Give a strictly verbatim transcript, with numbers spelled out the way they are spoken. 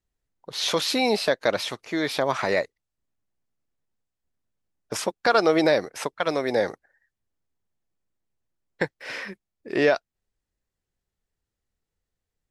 初心者から初級者は早い。そっから伸び悩む。そっから伸び悩む。いや、